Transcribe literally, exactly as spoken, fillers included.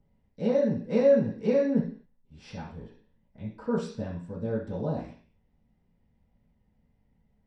"In, in, in!" he shouted, and cursed them for their delay.